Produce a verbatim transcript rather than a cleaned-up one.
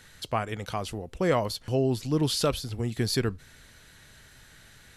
spot in the college football playoffs holds little substance when you consider